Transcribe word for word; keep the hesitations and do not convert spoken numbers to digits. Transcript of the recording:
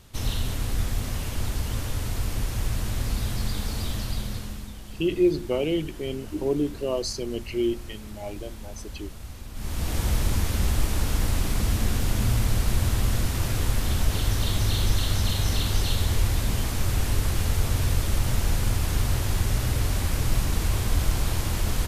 He is buried in Holy Cross Cemetery in Malden, Massachusetts.